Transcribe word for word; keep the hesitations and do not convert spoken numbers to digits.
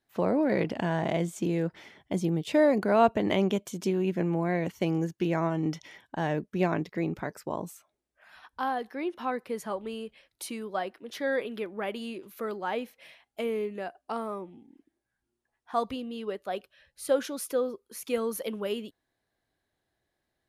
forward uh, as you as you mature and grow up and, and get to do even more things beyond uh, beyond Green Park's walls? Uh, Green Park has helped me to like mature and get ready for life, and um, helping me with like social still skills and way